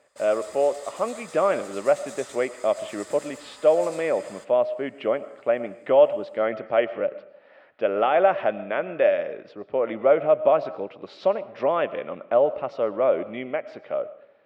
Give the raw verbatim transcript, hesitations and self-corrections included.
Uh, reports a hungry diner was arrested this week after she reportedly stole a meal from a fast food joint, claiming God was going to pay for it. Delilah Hernandez reportedly rode her bicycle to the Sonic Drive-In on El Paso Road, New Mexico.